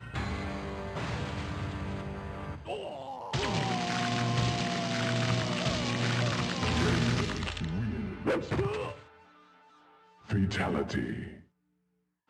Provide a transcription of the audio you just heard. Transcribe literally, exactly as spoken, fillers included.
Fatality.